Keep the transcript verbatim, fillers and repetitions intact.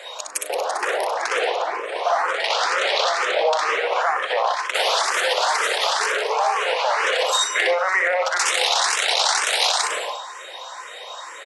Enemy has